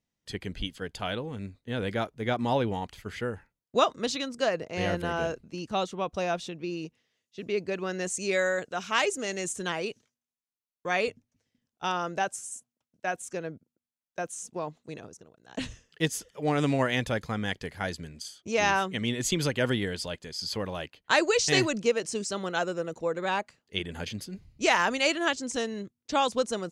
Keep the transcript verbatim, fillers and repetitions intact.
to compete for a title, and yeah, they got they got mollywomped for sure. Well, Michigan's good, and uh, good. the college football playoff should be should be a good one this year. The Heisman is tonight, right? Um, that's that's gonna that's well, we know who's gonna win that. It's one of the more anticlimactic Heismans. Yeah, I mean, it seems like every year is like this. It's sort of like I wish eh. they would give it to someone other than a quarterback. Aiden Hutchinson. Yeah, I mean, Aiden Hutchinson, Charles Woodson was